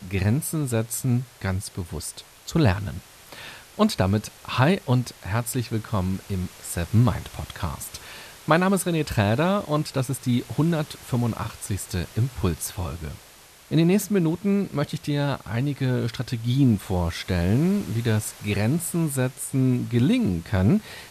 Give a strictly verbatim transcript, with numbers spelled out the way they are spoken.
Grenzen setzen ganz bewusst zu lernen. Und damit hi und herzlich willkommen im Seven Mind Podcast. Mein Name ist René Träder und das ist die hundertfünfundachtzigste Impulsfolge. In den nächsten Minuten möchte ich dir einige Strategien vorstellen, wie das Grenzen setzen gelingen kann,